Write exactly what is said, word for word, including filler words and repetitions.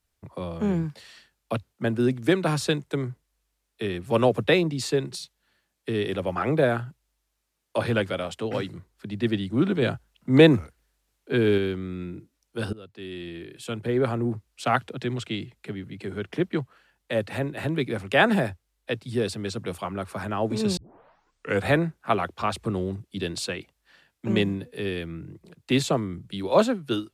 Og, mm. og man ved ikke, hvem der har sendt dem, øh, hvornår på dagen de er sendt, øh, eller hvor mange der er, og heller ikke, hvad der står i dem, fordi det vil de ikke udlevere. Men, øh, hvad hedder det, Søren Pape har nu sagt, og det måske, kan vi, vi kan høre et klip jo, at han, han vil i hvert fald gerne have, at de her sms'er bliver fremlagt, for han afviser, mm. at han har lagt pres på nogen i den sag. Mm. Men øh, det, som vi jo også ved